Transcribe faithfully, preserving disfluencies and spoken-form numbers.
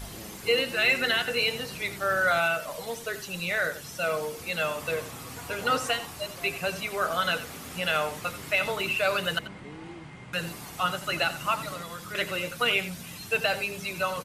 It is. I've been out of the industry for uh, almost thirteen years, so you know there, there's no sense that because you were on a you know a family show in the nineties, and honestly that popular or critically acclaimed, that that means you don't